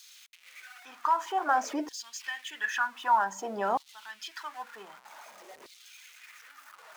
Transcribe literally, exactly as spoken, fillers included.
Il confirme ensuite son statut de champion en senior par un titre européen.